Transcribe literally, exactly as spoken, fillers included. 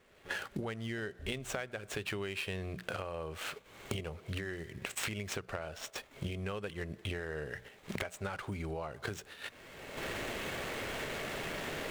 When you're inside that situation of, you know, you're feeling suppressed, you know that you're, you're, that's not who you are. Because